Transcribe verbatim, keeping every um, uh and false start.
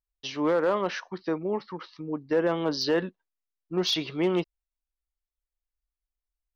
tezwara acku tamurt ur tmudd ara azal n usegmi i tella.